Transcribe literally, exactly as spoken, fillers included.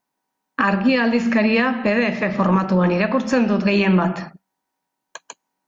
Argia aldizkaria P D F formatuan irakurtzen dut gehienbat.